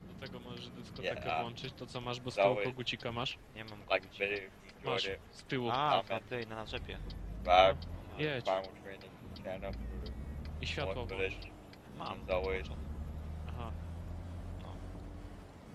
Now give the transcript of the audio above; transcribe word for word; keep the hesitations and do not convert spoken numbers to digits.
Do tego możesz dyskotekę yeah. włączyć, to co masz, bo z tyłu kogucika masz? Nie mam kogucika. Masz, z tyłu. A, na tej, na naczepie. Tak. Jedź. I światło włącz. Mam. Aha.